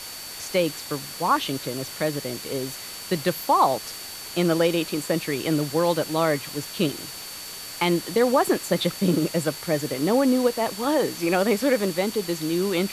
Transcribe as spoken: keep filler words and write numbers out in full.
stakes for Washington as president is the default in the late eighteenth century in the world at large was king. And there wasn't such a thing as a president. No one knew what that was. You know, they sort of invented this new